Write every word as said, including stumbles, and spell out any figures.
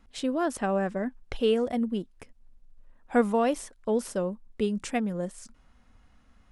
She was, however, pale and weak, her voice also being tremulous.